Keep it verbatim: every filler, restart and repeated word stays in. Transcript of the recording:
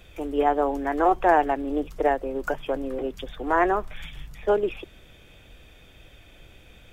He enviado una nota a la ministra de Educación y Derechos Humanos solicitando